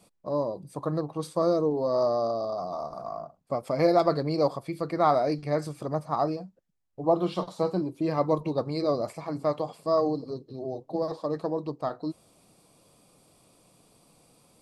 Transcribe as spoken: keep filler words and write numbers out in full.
اه بتفكرني بكروس فاير و ف- فهي لعبة جميلة وخفيفة كده على أي جهاز وفريماتها عالية. وبرضه الشخصيات اللي فيها برضه جميلة والأسلحة اللي فيها تحفة وال- والقوة الخارقة برضه بتاع كل